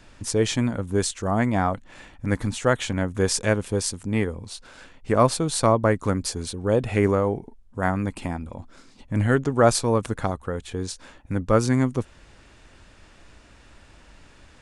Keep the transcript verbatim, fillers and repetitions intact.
of this drawing out and the construction of this edifice of needles. He also saw by glimpses a red halo round the candle, and heard the rustle of the cockroaches and the buzzing of the